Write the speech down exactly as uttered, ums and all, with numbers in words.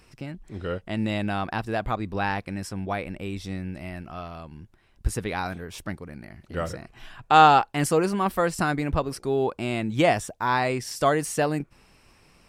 skin. Okay. And then um, after that, probably black, and then some white and Asian and um, Pacific Islanders sprinkled in there. You Got know what I'm saying? Uh, and so this is my first time being in public school, and yes, I started selling